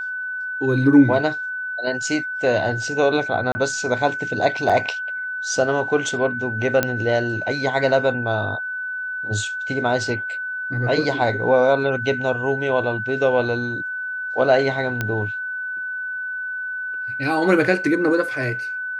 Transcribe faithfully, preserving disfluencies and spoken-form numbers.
والرومي. وانا انا نسيت انا نسيت اقول لك، انا بس دخلت في الاكل اكل. بس انا ما اكلش برضو الجبن اللي هي ال- اي حاجه لبن، ما مش بتيجي معايا سكه. ما اي باكلش. حاجه، ولا الجبنه الرومي ولا البيضه ولا ال... ولا اي حاجه من دول. يعني عمري ما اكلت جبنه بيضاء في حياتي.